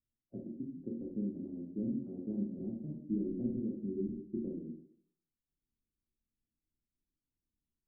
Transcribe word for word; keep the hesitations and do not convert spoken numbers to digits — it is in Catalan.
Edifici que presenta magatzems a la planta baixa i habitatges als nivells superiors.